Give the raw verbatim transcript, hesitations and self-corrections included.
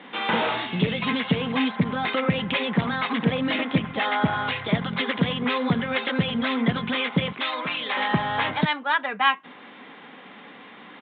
Give it to me straight when you smooth operate. Can you come out and play me with TikTok? Step up to the plate, no underestimate, no, never play it safe, no relapse. And I'm glad they're back.